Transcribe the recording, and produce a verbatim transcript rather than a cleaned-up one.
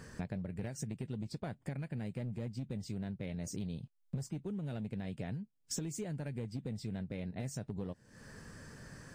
akan bergerak sedikit lebih cepat karena kenaikan gaji pensiunan P N S ini. Meskipun mengalami kenaikan, selisih antara gaji pensiunan P N S satu golongan